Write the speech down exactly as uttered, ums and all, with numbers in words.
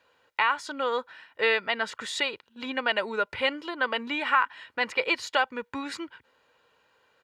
er sådan noget, øh, man har skulle se lige når man er ude at pendle, når man lige har, man skal et stop med bussen,